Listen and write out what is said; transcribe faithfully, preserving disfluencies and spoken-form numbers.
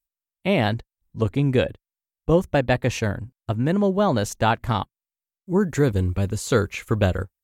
and Looking Good, both by Becca Schern of minimal wellness dot com. We're driven by the search for better.